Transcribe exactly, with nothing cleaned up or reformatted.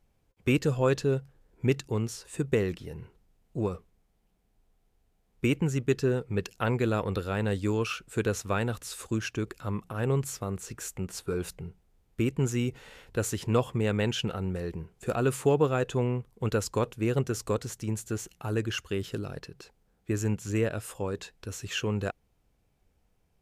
Bete heute mit uns für Belgien. Ur. Beten Sie bitte mit Angela und Rainer Jursch für das Weihnachtsfrühstück am einundzwanzigsten zwölften Beten Sie, dass sich noch mehr Menschen anmelden, für alle Vorbereitungen und dass Gott während des Gottesdienstes alle Gespräche leitet. Wir sind sehr erfreut, dass sich schon der